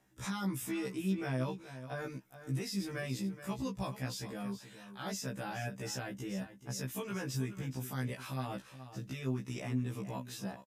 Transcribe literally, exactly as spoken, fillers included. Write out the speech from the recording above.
Pam, for your email. Um, this is amazing. A couple of podcasts ago, I said that I had this idea. I said, fundamentally, people find it hard to deal with the end of a box set.